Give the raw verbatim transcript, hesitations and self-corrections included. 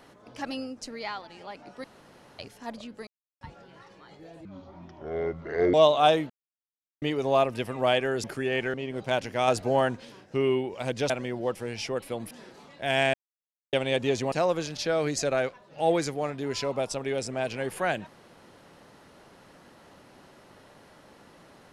coming to reality? Like, bring life. How did you bring idea to life? Well, I meet with a lot of different writers, creator, meeting with Patrick Osborne, who had just had an Academy Award for his short film. And do you have any ideas you want a television show? He said, I always have wanted to do a show about somebody who has an imaginary friend.